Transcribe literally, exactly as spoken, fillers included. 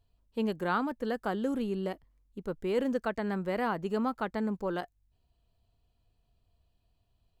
எங்க கிராமத்துல கல்லூரி இல்ல, இப்ப பேருந்து கட்டணம் வேற அதிகமா கட்டணும் போல.